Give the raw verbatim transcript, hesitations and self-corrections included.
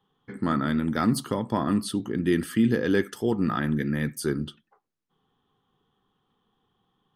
trägt man einen Ganzkörperanzug, in den viele Elektroden eingenäht sind.